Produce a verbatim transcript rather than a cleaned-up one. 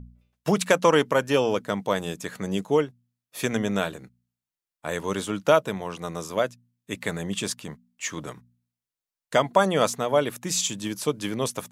Путь, который проделала компания Технониколь, феноменален, а его результаты можно назвать экономическим чудом. Компанию основали в тысяча девятьсот девяносто